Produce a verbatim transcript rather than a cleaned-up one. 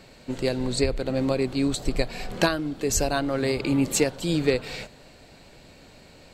Al Museo per la Memoria di Ustica tante saranno le iniziative